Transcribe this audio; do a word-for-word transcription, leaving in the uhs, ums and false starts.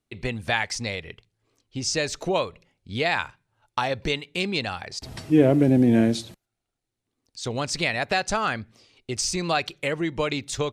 been vaccinated. He says, quote, yeah, I have been immunized. Yeah, I've been immunized. So once again, at that time, it seemed like everybody took